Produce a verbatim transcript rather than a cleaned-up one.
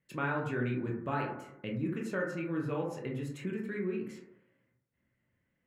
Smile Journey with Byte, and you could start seeing results in just two to three weeks.